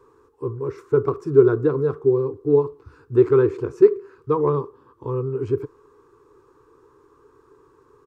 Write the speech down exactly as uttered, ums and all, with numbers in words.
moi, je fais partie de la dernière cohorte des collèges classiques. Donc, on, on, j'ai fait